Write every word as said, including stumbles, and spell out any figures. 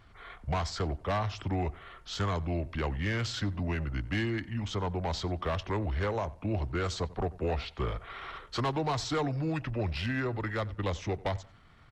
Marcelo Castro, senador piauiense do M D B, e o senador Marcelo Castro é o relator dessa proposta. Senador Marcelo, muito bom dia, obrigado pela sua participação.